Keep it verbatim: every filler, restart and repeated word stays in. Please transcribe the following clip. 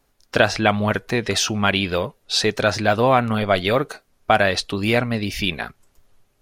Tras la muerte de su marido, se trasladó a Nueva York para estudiar medicina.